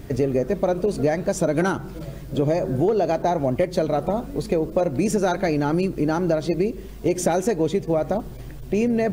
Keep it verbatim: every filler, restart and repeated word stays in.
Jail गए थे, परंतु उस गैंग का सरगना जो है वो लगातार वांटेड चल रहा था। उसके ऊपर बीस हजार का इनामी इनाम राशि भी एक साल से घोषित हुआ था। टीम ने